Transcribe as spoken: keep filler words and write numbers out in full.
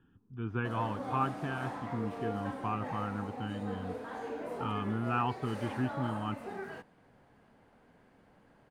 the Zagaholic podcast. You can get it on Spotify and everything. And, um, and I also just recently launched